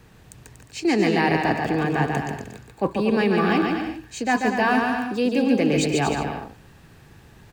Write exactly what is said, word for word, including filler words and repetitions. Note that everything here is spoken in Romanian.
Cine ne le-a arătat prima dată? Copiii mai mari? Și dacă da, ei de unde le știau?